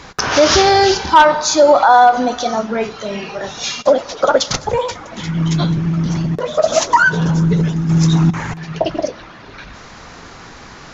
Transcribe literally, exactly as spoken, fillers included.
This is part two of making a great thing. Okay.